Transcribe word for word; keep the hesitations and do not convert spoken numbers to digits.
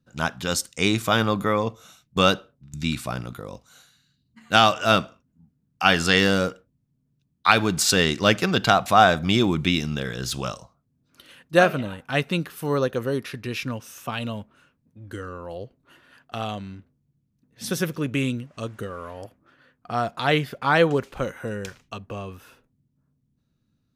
Not just a final girl, but the final girl. Now, uh, Isaiah, I would say, like in the top five, Mia would be in there as well. Definitely. Oh, yeah. I think for like a very traditional final girl, um, specifically being a girl, uh, I I would put her above